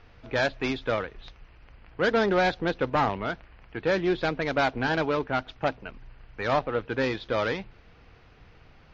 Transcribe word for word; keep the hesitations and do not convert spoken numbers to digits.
guessed these stories. We're going to ask Mister Balmer to tell you something about Nina Wilcox Putnam, the author of today's story,